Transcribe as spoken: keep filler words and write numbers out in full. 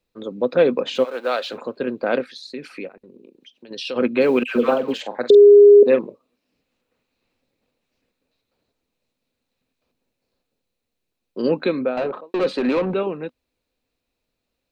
نضبّطها يبقى الشهر ده عشان خاطر أنت عارف الصيف يعني مش من الشهر الجاي واللي بعده مش ما حدش قدامه. وممكن بقى نخلّص اليوم ده ونط